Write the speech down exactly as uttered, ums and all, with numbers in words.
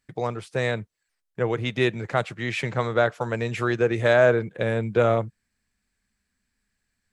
people understand, you know, what he did and the contribution coming back from an injury that he had. And, and, uh,